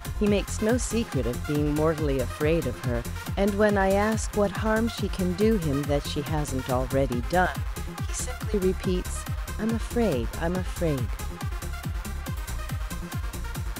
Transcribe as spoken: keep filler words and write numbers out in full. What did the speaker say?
He makes no secret of being mortally afraid of her, and when I ask what harm she can do him that she hasn't already done, he simply repeats, "I'm afraid, I'm afraid."